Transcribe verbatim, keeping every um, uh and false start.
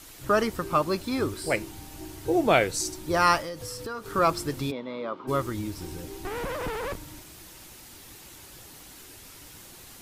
ready for public use. Wait, almost. Yeah, it still corrupts the D N A of whoever uses it.